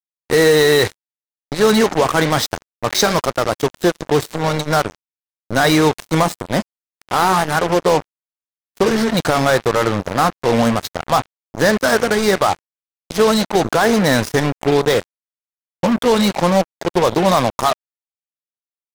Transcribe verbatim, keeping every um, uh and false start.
えー、非常によくわかりました。まあ、記者の方が直接ご質問になる内容を聞きますとね、ああ、なるほど。そういうふうに考えておられるんだなと思いました。まあ、全体から言えば、非常にこう概念先行で、本当にこのことはどうなのか